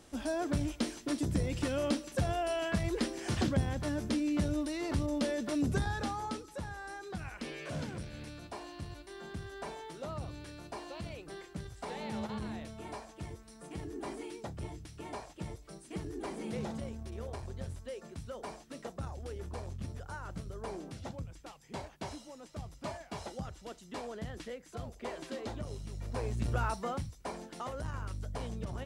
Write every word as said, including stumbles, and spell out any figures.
Hurry, won't you take your time? I'd rather be a little late than dead on time. Look, think, stay alive. Get, get, busy, get, get, get, busy. Hey, take me home, but just take it slow. Think about where you're going, keep your eyes on the road. You wanna stop here, you wanna stop there. Watch what you're doing and take some care. Say, yo, you crazy driver, our lives are in your hands.